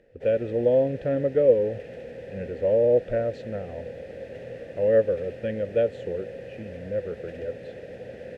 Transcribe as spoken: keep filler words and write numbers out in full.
But that is a long time ago, and it is all past now. However, a thing of that sort she never forgets.